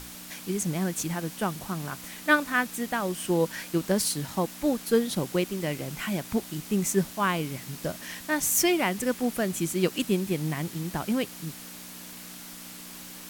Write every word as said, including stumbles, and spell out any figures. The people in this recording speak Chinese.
有些什么样的其他的状况啦，让他知道说有的时候不遵守规定的人他也不一定是坏人的。那虽然这个部分其实有一点点难引导，因为